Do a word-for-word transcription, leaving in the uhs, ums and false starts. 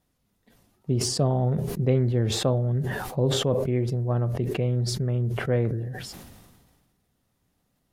The song "Danger Zone" also appears in one of the game's main trailers.